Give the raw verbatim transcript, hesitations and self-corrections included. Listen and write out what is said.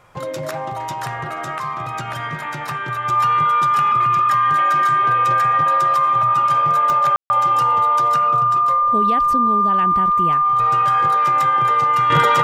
Oiartzungo Udalan tartia.